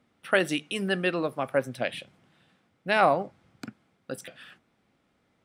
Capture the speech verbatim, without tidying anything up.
Prezi in the middle of my presentation. Now, let's go.